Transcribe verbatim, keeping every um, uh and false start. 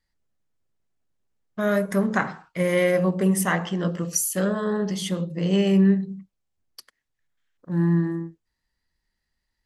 Ah, então tá. É, vou pensar aqui na profissão, deixa eu ver. Hum,